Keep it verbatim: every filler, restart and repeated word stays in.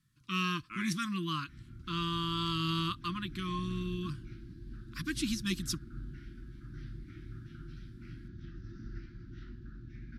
Uh, but he's been in a lot. Uh, I'm gonna go. I bet you he's making some.